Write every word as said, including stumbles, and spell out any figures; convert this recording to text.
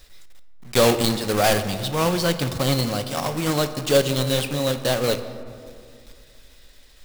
go into the writers' meeting, because we're always like complaining, like, oh, we don't like the judging on this, we don't like that. We're like,